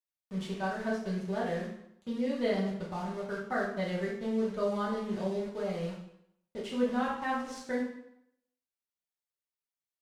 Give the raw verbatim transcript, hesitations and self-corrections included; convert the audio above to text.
When she got her husband's letter, she knew then at the bottom of her heart that everything would go on in the old way, that she would not have the strength